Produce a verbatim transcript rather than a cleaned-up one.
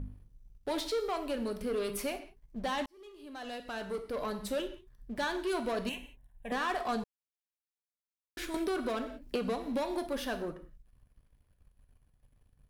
পশ্চিমবঙ্গের মধ্যে রয়েছে দার্জিলিং হিমালয় পার্বত্য অঞ্চল, গাঙ্গেয় বদ্বীপ, রাঢ় অঞ্চল, সুন্দরবন এবং বঙ্গোপসাগর।